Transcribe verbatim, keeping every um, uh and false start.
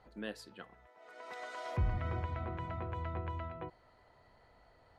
message on.